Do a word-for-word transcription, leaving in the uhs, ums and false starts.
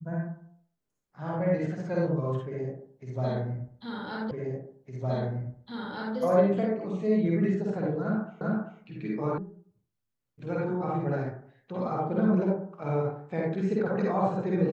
मैं हाँ मैं डिस्कस करूंगा उस पे इस बारे में हाँ आप पे इस बारे में हाँ आप और इनफैक्ट उससे ये भी डिस्कस करूंगा ना क्योंकि और तो काफी बड़ा है तो आपको ना मतलब फैक्ट्री से कपड़े और सस्ते में